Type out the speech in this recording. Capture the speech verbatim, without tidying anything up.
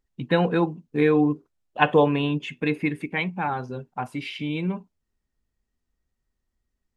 Então, eu, eu atualmente prefiro ficar em casa assistindo.